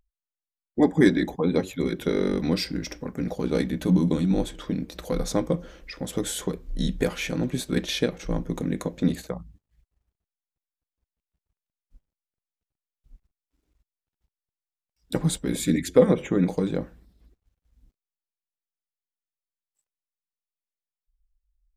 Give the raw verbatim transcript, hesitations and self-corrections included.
Bon, après, il y a des croisières qui doivent être. euh, Moi, je, je te parle pas d'une croisière avec des toboggans immenses et tout, une petite croisière sympa. Je pense pas que ce soit hyper cher non plus, ça doit être cher, tu vois, un peu comme les campings, et cetera. Après, c'est pas- c'est une expérience, tu vois, une croisière.